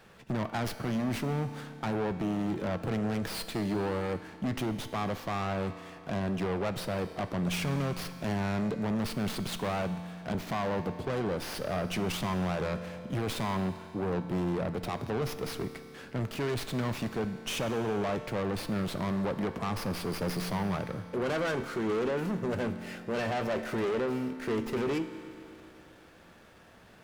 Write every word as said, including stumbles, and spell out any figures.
You know, as per usual, I will be uh, putting links to your YouTube, Spotify, and your website up on the show notes. And when listeners subscribe and follow the playlist, uh, Jewish Songwriter, your song will be at the top of the list this week. I'm curious to know if you could shed a little light to our listeners on what your process is as a songwriter. Whenever I'm creative, when, I'm, when I have like creative creativity,